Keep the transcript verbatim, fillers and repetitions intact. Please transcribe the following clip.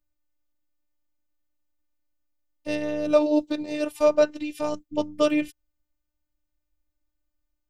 إيه لو اوبن اير فبدري فهتبطل